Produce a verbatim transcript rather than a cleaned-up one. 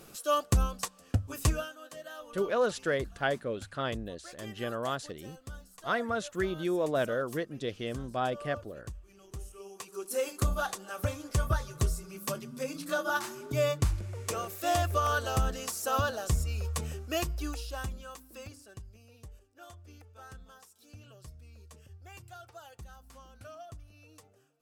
Storm comes with you, I know that I will... To illustrate Tycho's kindness and generosity, I must read you a letter written to him by Kepler. Go take over in a Range Rover, you go see me for the page cover. Yeah, your favor, Lord, is all I see. Make you shine your face on me. No people, my skill or speed. Make all bark follow me.